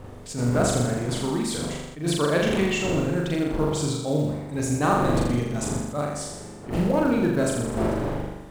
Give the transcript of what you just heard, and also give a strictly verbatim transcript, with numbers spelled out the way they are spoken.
It's an investment idea for research. It is for educational and entertainment purposes only, and is not meant to be investment advice. If you want to need investment advice,